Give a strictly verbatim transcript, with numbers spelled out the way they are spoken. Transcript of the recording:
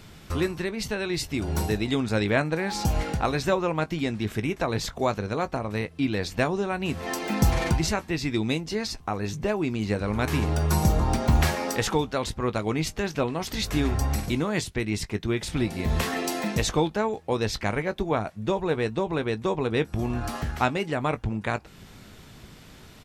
L'entrevista de l'estiu, de dilluns a divendres, a les deu del matí en diferit a les quatre de la tarda i les deu de la nit. Dissabtes i diumenges a les deu i mitja del matí. Escolta els protagonistes del nostre estiu i no esperis que t'ho expliquin. Escolta-ho o descarrega-t'ho a w w w punt ametlla mar punt cat